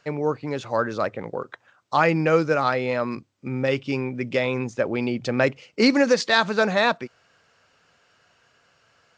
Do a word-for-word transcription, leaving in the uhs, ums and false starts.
am working as hard as I can work. I know that I am making the gains that we need to make, even if the staff is unhappy.